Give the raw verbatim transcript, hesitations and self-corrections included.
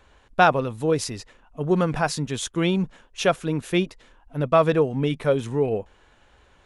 Babble of voices, a woman passenger's scream, shuffling feet, and above it all Miko's roar.